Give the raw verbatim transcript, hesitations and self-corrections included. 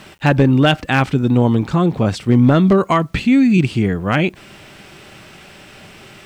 had been left after the Norman conquest. Remember our period here, right?